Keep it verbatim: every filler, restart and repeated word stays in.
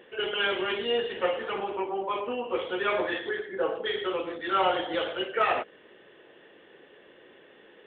Rogliesi, partita molto combattuta, speriamo che questi la smettano di tirare, di azzeccare.